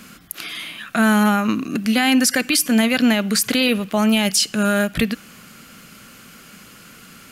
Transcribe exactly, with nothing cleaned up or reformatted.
Для эндоскописта, наверное, быстрее выполнять предыдущие